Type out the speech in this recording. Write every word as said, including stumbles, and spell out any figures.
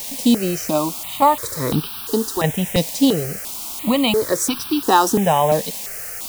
T V show Shark Tank in twenty fifteen, winning a sixty thousand dollars